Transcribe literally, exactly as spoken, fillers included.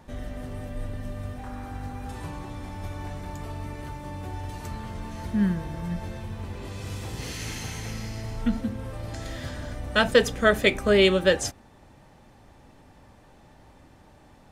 Hmm. That fits perfectly with its